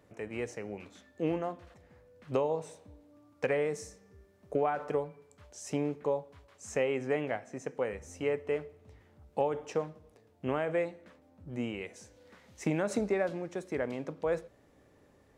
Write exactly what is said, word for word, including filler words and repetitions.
de diez segundos. uno, dos, tres, cuatro, cinco, seis, venga, sí se puede. siete, ocho, nueve, diez. Si no sintieras mucho estiramiento, puedes